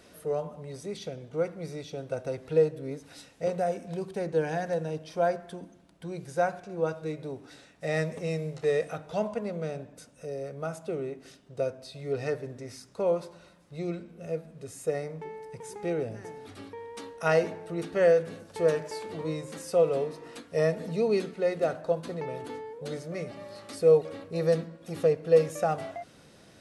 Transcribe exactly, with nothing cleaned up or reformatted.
from musician, great musician that I played with, and I looked at their hand and I tried to do exactly what they do. And in the accompaniment uh, mastery that you'll have in this course, you'll have the same experience. I prepared tracks with solos, and you will play the accompaniment with me. So even if I play some